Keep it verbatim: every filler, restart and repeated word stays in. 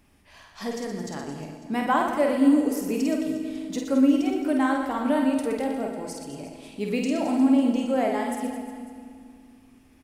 हलचल मचा दी है। मैं बात कर रही हूँ उस वीडियो की जो कॉमेडियन कुणाल कामरा ने ट्विटर पर पोस्ट की है। ये वीडियो उन्होंने इंडिगो एयरलाइंस की